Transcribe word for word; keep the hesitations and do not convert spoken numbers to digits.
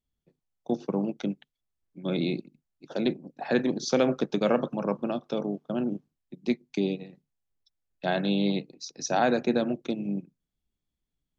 كفر، وممكن ما ي- يخليك الحالة دي الصلاة ممكن تقربك من ربنا أكتر، وكمان تديك آه، يعني س- سعادة كده، ممكن